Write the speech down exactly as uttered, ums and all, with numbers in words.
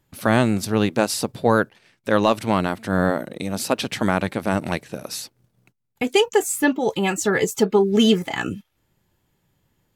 friends really best support their loved one after, you know, such a traumatic event like this? I think the simple answer is to believe them.